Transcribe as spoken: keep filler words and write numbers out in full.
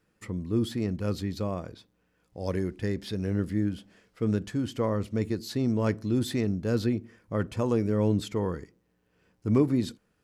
from Lucy and Desi's eyes. Audio tapes and interviews from the two stars make it seem like Lucy and Desi are telling their own story. The movie's